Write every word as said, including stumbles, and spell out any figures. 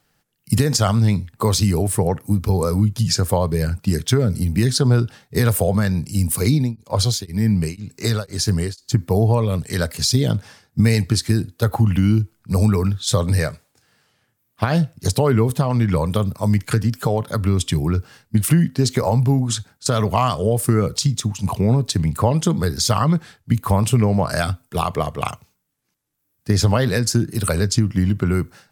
I den sammenhæng går C E O-fraud ud på at udgive sig for at være direktøren i en virksomhed eller formanden i en forening, og så sende en mail eller sms til bogholderen eller kassereren med en besked, der kunne lyde nogenlunde sådan her. Hej, jeg står i lufthavnen i London, og mit kreditkort er blevet stjålet. Mit fly, det skal ombookes, så er du rar at overføre ti tusind kroner til min konto med det samme. Mit kontonummer er bla bla bla. Det er som regel altid et relativt lille beløb,